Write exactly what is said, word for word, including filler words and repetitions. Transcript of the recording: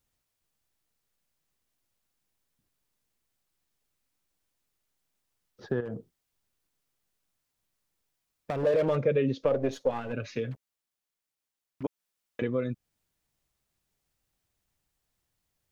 Sì. Parleremo anche degli sport di squadra, sì. Volentieri, volentieri.